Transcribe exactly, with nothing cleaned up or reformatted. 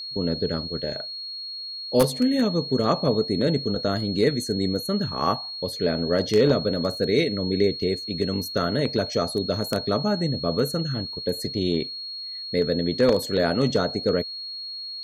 පුනදුරංගොඩ ඕස්ට්‍රේලියාව පුරා පවතින නිපුණතා හිඟය විසඳීම සඳහා ඕස්ට්‍රේලියානු රජය ලබන වසරේ නොමිලේ ටේෆ් ඉගෙනුම් ස්ථාන එක ලක්ෂ අසූ දහසක් ලබා දෙන බව සඳහන් කොට සිටී. මේ වන විට ඕස්ට්‍රේලියානු ජාතික